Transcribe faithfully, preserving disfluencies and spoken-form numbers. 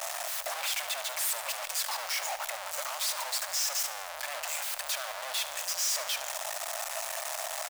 Quick strategic thinking is crucial, and with obstacles consistently impending, determination is essential.